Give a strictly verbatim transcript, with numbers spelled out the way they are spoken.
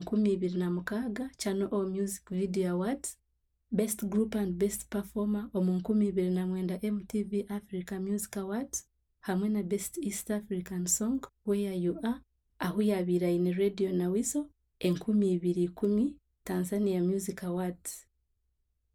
nkumi ibiri na mukaaga Channel O Music Video Awards, Best Group and Best Performer omu nkumi ibiri na mwenda M T V Africa Music Awards hamwe na Best East African Song Where You Are aho yabaire in Radio na Weasel enkumi ibiri ikumi Tanzania Music Awards.